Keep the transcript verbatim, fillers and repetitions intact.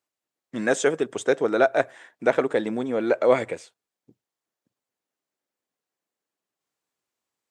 الناس شافت البوستات ولا لأ، دخلوا كلموني ولا لأ، وهكذا.